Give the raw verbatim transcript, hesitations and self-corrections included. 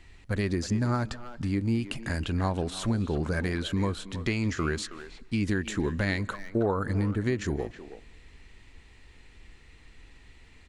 But it is not the unique and novel swindle that is most dangerous either to a bank or an individual.